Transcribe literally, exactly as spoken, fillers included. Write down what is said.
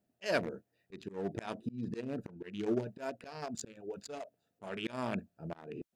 ever. It's your old pal Keys Dan from radio what dot com saying what's up. Party on. I'm out of here.